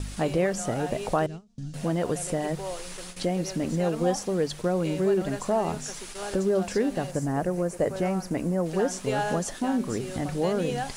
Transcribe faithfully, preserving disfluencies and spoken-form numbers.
I dare say that quite often, when it was said, James McNeill Whistler is growing rude and cross, the real truth of the matter was that James McNeill Whistler was hungry and worried.